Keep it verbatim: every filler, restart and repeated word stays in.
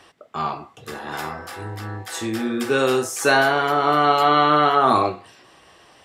I'm plowing to the sound